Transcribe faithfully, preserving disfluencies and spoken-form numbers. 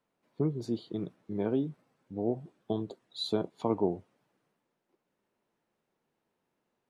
Finden sich in Merry, Vaud und Saint-Fargeau.